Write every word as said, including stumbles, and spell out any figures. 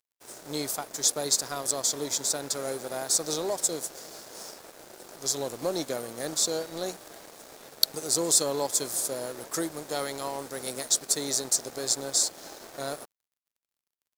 new factory space to house our solution centre over there. So there's a lot of there's a lot of money going in, certainly, but there's also a lot of uh, recruitment going on, bringing expertise into the business. Uh,